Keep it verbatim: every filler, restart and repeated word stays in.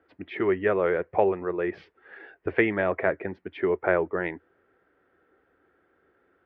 mature yellow at pollen release. The female catkins mature pale green.